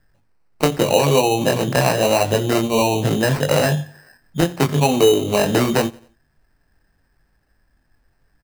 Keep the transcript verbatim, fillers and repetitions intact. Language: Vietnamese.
có chỗ luôn để mình có thể là làm bên nương luôn, thì nó sẽ giúp cho cái con đường mà nương trong